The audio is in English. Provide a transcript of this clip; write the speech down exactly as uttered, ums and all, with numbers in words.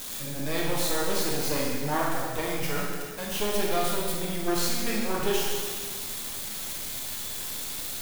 In the naval service, it is a mark of danger and shows a vessel to be receiving or discharging.